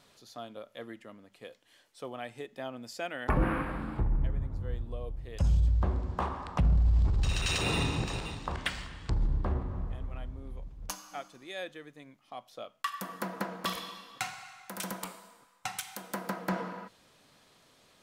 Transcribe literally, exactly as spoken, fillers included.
It's assigned to every drum in the kit. So when I hit down in the center, everything's very low pitched. And when I move out to the edge, everything hops up.